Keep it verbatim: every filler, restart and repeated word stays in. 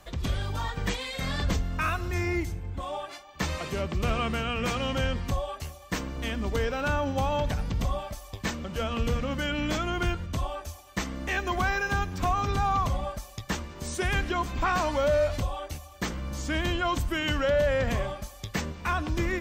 You want me to? I need more. Just a little bit, a little bit more. In the way that I walk. More. Just a little bit, a little bit more. In the way that I talk, Lord. More. Send your power. More. Send your spirit. More. I need